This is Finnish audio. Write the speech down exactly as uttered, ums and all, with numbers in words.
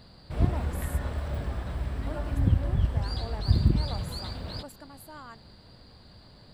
elossa. Oikeasti tuntea olevani elossa, koska mä saan